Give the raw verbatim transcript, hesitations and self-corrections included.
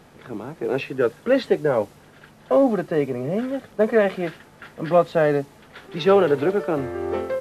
ga maken. En als je dat plastic nou over de tekening heen legt, dan krijg je een bladzijde die zo naar de drukker kan.